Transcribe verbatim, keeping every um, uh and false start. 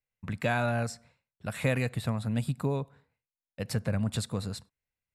complicadas, la jerga que usamos en México, etcétera, muchas cosas.